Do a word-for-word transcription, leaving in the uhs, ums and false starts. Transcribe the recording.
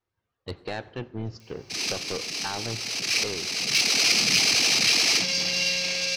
The cabinet minister, Doctor Alex A.